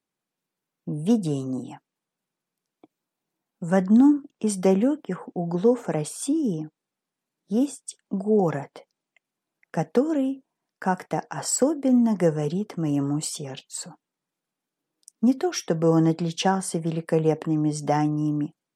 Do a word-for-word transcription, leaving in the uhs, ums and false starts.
Введение. В одном из далеких углов России есть город, который как-то особенно говорит моему сердцу. Не то чтобы он отличался великолепными зданиями,